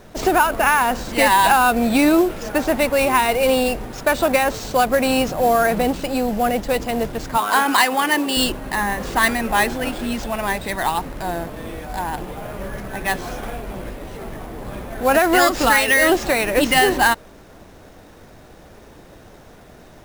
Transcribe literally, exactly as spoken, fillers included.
Just about to ask yeah. if um, you specifically had any special guests, celebrities, or events that you wanted to attend at this con. Um, I want to meet uh, Simon Bisley. He's one of my favorite, uh, uh, I guess, whatever illustrators. illustrators. He does. Um,